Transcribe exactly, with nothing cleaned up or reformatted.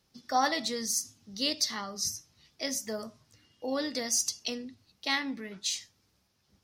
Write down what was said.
The college's gatehouse is the oldest in Cambridge.